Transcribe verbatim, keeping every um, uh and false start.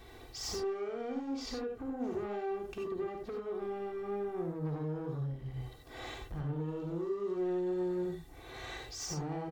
C'est ce pouvoir qui doit te rendre heureux par les liens. Ça